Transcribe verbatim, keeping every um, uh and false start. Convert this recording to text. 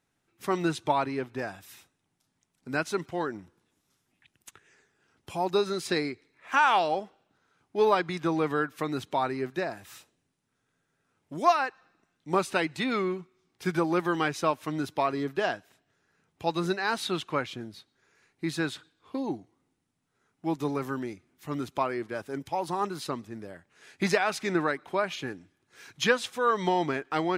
from this body of death. And that's important. Paul doesn't say, how will I be delivered from this body of death? What must I do to deliver myself from this body of death? Paul doesn't ask those questions. He says, who will deliver me from this body of death? And Paul's onto something there. He's asking the right question. Just for a moment, I want